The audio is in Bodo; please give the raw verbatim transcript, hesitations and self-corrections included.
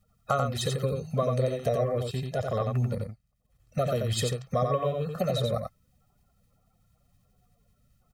आं बिसोरखौ बांद्राय दावराव-दावसि दाखालाम बुंदों, नाथाय बिसोर माब्लाबाबो खोनासङा।